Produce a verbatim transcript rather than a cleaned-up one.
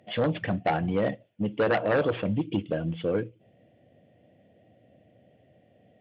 Informationskampagne, mit der der Euro vermittelt werden soll,